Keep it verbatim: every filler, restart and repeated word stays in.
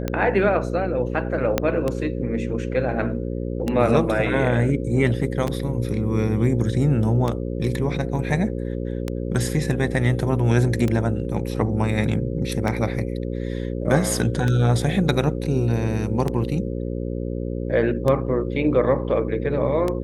عادي بقى اصلا، لو حتى لو فرق بسيط مش مشكلة يا عم. هما بالظبط. لما فانا ي... هي هي الفكره اصلا في الواي بروتين ان هو ليك لوحدك اول حاجه. بس في سلبيه تانية، انت برضو لازم تجيب لبن او تشربه ميه، يعني مش هيبقى احلى حاجه. بس آه. انت صحيح انت جربت البار بروتين؟ البار بروتين جربته قبل كده اه.